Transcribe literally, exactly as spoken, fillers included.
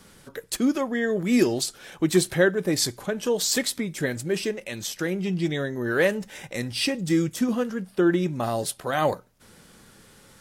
to the rear wheels, which is paired with a sequential six-speed transmission and strange engineering rear end and should do two hundred thirty miles per hour.